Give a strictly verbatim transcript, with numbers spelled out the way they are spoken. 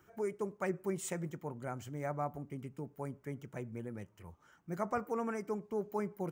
Po itong five point seven four grams, may haba pong twenty-two point two five millimetro. May kapal po naman itong two point four